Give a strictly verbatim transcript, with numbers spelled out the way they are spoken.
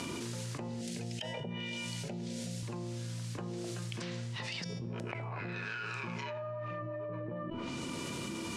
Have you...